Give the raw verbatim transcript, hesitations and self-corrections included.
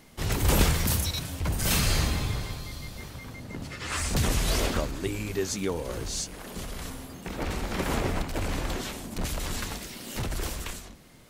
The lead is yours.